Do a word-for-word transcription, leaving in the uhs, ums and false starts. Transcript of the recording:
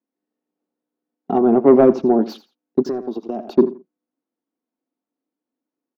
Um, and I'll provide some more ex examples of that too.